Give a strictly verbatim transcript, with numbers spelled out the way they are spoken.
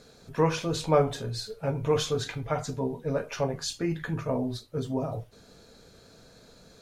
brushless motors and brushless compatible electronic speed controls as well.